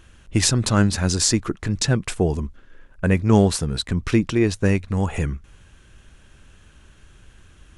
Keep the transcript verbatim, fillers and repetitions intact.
He sometimes has a secret contempt for them and ignores them as completely as they ignore him.